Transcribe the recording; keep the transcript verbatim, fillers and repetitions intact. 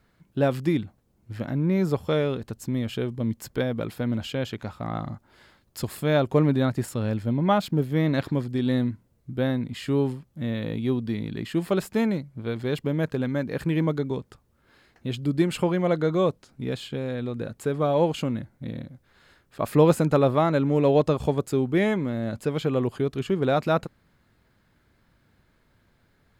להבדיל. ואני זוכר את עצמי יושב במצפה באלפי מנשה, שככה צופה על כל מדינת ישראל, וממש מבין איך מבדילים בין יישוב אה, יהודי ליישוב פלסטיני, ו- ויש באמת אלמנט, איך נראים הגגות. יש דודים שחורים על הגגות, יש, אה, לא יודע, צבע האור שונה. אה, הפלורסנט הלבן אל מול אורות הרחוב הצהובים, אה, הצבע של הלוחיות רישוי, ולאט לאט